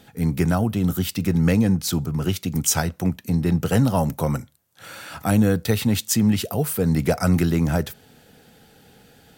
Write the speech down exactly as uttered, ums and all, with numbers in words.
in genau den richtigen Mengen zum richtigen Zeitpunkt in den Brennraum kommen. Eine technisch ziemlich aufwendige Angelegenheit.